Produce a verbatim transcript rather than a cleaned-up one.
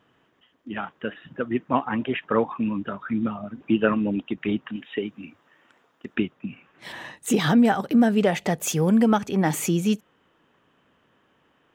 ja, das, da wird man angesprochen und auch immer wiederum um Gebet und Segen gebeten. Sie haben ja auch immer wieder Stationen gemacht in Assisi.